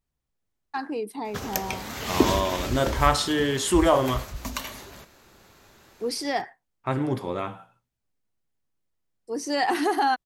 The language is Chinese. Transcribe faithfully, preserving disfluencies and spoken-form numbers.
那可以猜一猜啊。哦，那它是塑料的吗？不是，它是木头的啊不是，